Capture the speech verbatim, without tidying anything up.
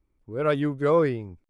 Where are you going?